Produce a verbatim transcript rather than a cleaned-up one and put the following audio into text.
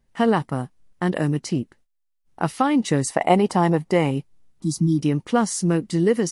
Jalapa, and Ometepe. A fine choice for any time of day, this medium plus smoke delivers